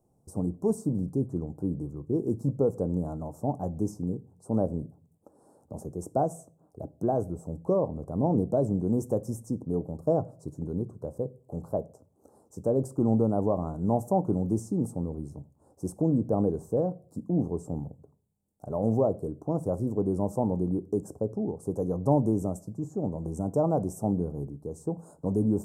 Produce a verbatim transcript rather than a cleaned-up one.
Ce sont les possibilités que l'on peut y développer et qui peuvent amener un enfant à dessiner son avenir. Dans cet espace, la place de son corps, notamment, n'est pas une donnée statistique, mais au contraire, c'est une donnée tout à fait concrète. C'est avec ce que l'on donne à voir à un enfant que l'on dessine son horizon. C'est ce qu'on lui permet de faire qui ouvre son monde. Alors on voit à quel point faire vivre des enfants dans des lieux exprès pour, c'est-à-dire dans des institutions, dans des internats, des centres de rééducation, dans des lieux